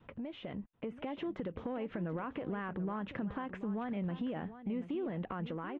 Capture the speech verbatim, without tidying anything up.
Mission is scheduled to deploy from the Rocket Lab Launch Complex one in Mahia, New Zealand on July